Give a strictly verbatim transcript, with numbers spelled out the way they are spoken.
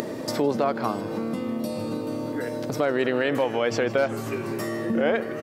tools dot com. That's my Reading Rainbow voice right there. Right?